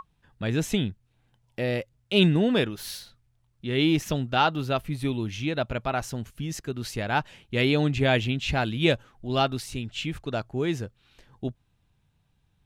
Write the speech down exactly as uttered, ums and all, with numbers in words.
Mas assim, é, em números, e aí são dados da fisiologia, da preparação física do Ceará, e aí é onde a gente alia o lado científico da coisa, o